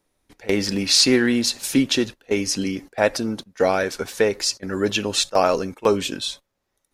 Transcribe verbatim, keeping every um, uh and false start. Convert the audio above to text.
Paisley series featured Paisley patented drive effects in original style enclosures.